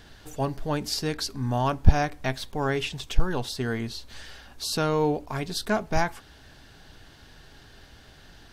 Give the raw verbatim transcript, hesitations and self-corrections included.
one point six Modpack Exploration Tutorial Series. So I just got back from